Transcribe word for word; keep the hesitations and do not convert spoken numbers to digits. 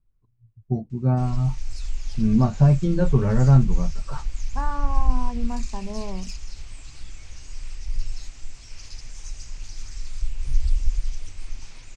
僕が、うん、まあ最近だとララランドがあったか。ああ、ありましたね。